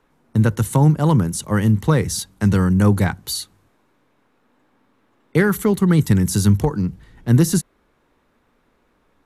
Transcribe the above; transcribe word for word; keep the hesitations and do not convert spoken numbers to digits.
and that the foam elements are in place and there are no gaps. Air filter maintenance is important, and this is